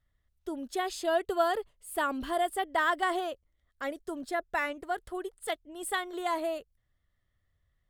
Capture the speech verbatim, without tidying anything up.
तुमच्या शर्टवर सांभाराचा डाग आहे आणि तुमच्या पॅन्टवर थोडी चटणी सांडली आहे.